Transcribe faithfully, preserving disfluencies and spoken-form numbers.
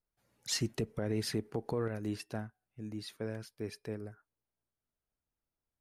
Si te parece poco realista el disfraz de Stella